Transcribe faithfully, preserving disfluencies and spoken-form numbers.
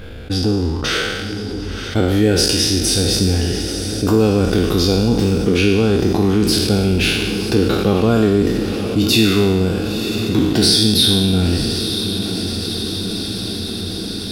С душ. Обвязки с лица сняли. Голова только замотана, подживает и кружится поменьше. Только побаливает и тяжелая, будто свинцом налит.